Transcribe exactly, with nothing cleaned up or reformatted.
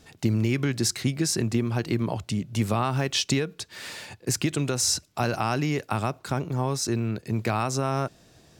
dem Nebel des Krieges, in dem halt eben auch die, die Wahrheit stirbt. Es geht um das Al-Ali Arab Krankenhaus in, in Gaza.